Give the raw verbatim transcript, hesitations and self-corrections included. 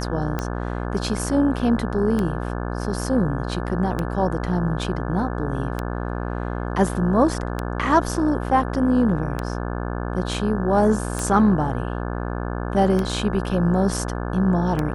thoughts was that she soon came to believe, so soon that she could not recall the time when she did not believe, as the most absolute fact in the universe, that she was somebody. That is, she became most immoderate